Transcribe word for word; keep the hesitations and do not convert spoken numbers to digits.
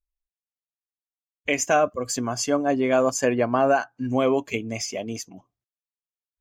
Esta aproximación ha llegado a ser llamada "nuevo keynesianismo".